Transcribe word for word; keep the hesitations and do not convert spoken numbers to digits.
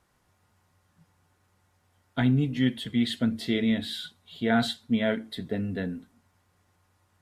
I need you to be spontaneous. He asked me out to Din Din.